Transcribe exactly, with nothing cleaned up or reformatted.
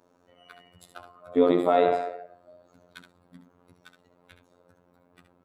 purified